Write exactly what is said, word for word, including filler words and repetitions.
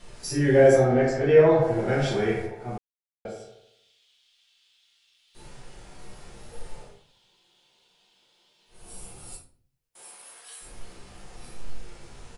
See you guys on the next video, and eventually come